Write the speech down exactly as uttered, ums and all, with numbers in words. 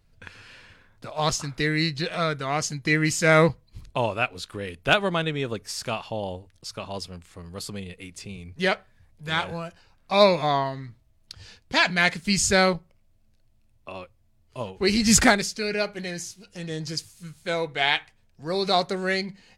The Austin Theory, uh, the Austin Theory cell. Oh, that was great. That reminded me of like Scott Hall, Scott Hallsman from WrestleMania eighteen. Yep, that yeah. one. Oh, um, Pat McAfee cell. Oh, oh. Where he just kind of stood up and then and then just f- fell back, rolled out the ring,